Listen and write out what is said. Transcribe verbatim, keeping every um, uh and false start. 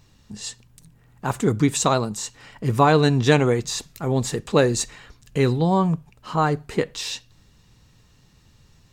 After a brief silence, a violin generates, I won't say plays, a long, high pitch.